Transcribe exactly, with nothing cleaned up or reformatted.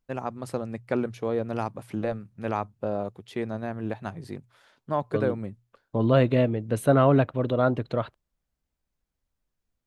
نلعب مثلا، نتكلم شوية، نلعب أفلام، نلعب آه، كوتشينة، نعمل اللي احنا عايزينه، نقعد كده وال... يومين. والله جامد، بس انا هقول لك برضو انا عندي اقتراح